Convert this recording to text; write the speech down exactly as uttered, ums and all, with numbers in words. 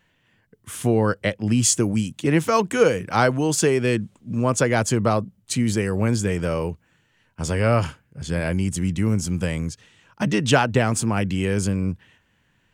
for at least a week. And it felt good. I will say that once I got to about Tuesday or Wednesday, though, I was like, oh, I need to be doing some things. I did jot down some ideas, and